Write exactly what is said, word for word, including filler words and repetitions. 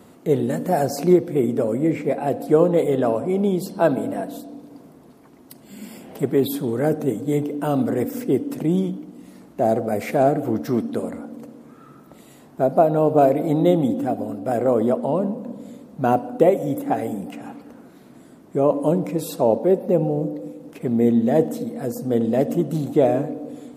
علت اصلی پیدایش ادیان الهی نیز همین است که به صورت یک امر فطری در بشر وجود دارد و بنابراین نمیتوان برای آن مبدئی تعیین کرد یا آن که ثابت نمود که ملتی از ملت دیگر